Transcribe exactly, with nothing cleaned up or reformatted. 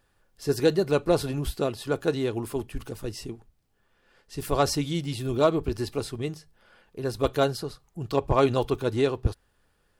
S'es gagnat la place d'Inustal, sur la cadière ou le fautul qu'a fait seu. Se farà seguir dix une grave per les desplacements et les vacances, on trappera une autre cadière per